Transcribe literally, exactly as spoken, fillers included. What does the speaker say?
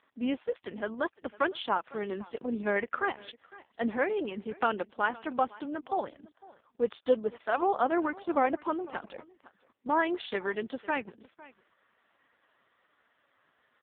The assistant had left the front shop for an instant when he heard a crash, and hurrying in he found a plaster bust of Napoleon, which stood with several other works of art upon the counter, lying shivered into fragments.